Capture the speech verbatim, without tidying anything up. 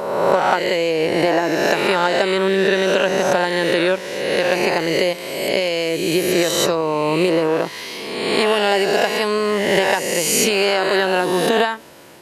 de, de la Diputación. Hay también un incremento respecto al año anterior de prácticamente eh, dieciocho mil euros. Y bueno, la Diputación de Cáceres sigue apoyando la cultura.